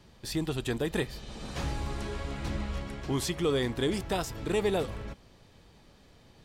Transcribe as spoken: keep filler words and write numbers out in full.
ciento ochenta y tres. Un ciclo de entrevistas revelador.